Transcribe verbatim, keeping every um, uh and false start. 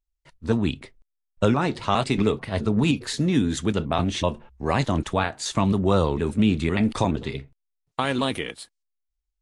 The Week. A light-hearted look at the week's news with a bunch of right-on twats from the world of media and comedy. I like it.